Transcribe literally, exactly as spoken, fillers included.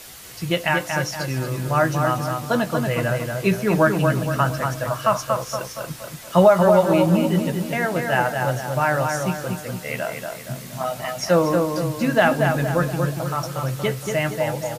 to get access to large amounts of clinical data if you're working in the context of a hospital system. However, what we needed to pair with that was viral sequencing data. Um, and so to do that, we've been working with the hospital to get samples